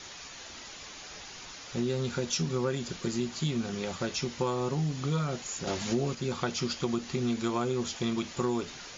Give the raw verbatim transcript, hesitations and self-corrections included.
Я не хочу говорить о позитивном, я хочу поругаться. Вот я хочу, чтобы ты мне говорил что-нибудь против.